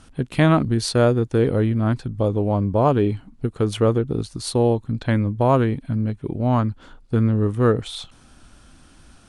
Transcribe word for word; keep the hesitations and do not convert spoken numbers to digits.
It cannot be said that they are united by the one body, because rather does the soul contain the body and make it one than the reverse.